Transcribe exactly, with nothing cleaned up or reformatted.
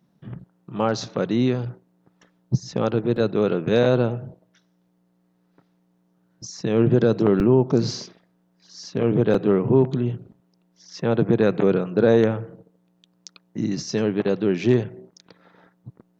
Márcio Faria, senhora vereadora Vera, senhor vereador Lucas, senhor vereador Rubli, senhora vereadora Andréia e senhor vereador G,